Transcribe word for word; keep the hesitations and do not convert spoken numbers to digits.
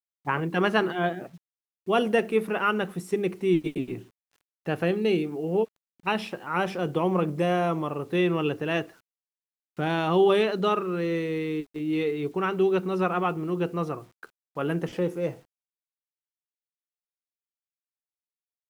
يعني انت مثلا آه، والدك يفرق عنك في السن كتير، انت فاهمني، وهو عاش عاش قد عمرك ده مرتين ولا ثلاثة، فهو يقدر ي- ي- يكون عنده وجهة نظر ابعد من وجهة نظرك، ولا انت شايف ايه؟